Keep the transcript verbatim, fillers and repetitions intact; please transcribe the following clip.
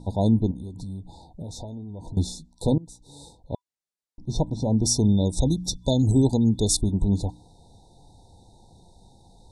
rein, wenn ihr die Erscheinung noch nicht kennt. Ich habe mich ein bisschen verliebt beim Hören, deswegen bringe ich auch